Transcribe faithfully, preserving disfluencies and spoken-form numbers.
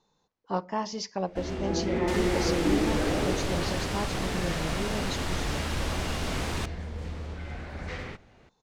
El cas és que la presidència no única seria que tots tres estats podrien obrir la discussió.